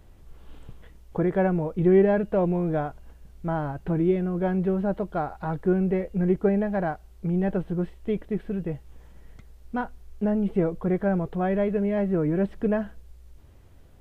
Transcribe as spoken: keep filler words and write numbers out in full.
これからもいろいろあると思うが、まあ取り柄の頑丈さとか悪運で乗り越えながらみんなと過ごしていくとするで、まあ何にせよこれからもトワイライトミラージュをよろしくな。